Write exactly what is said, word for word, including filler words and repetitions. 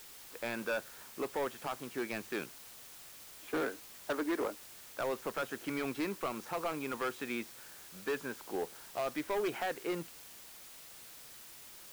And uh, look forward to talking to you again soon. Sure. Have a good one. That was Professor Kim Yong-jin from Seogang University's Business School. Uh, before we head in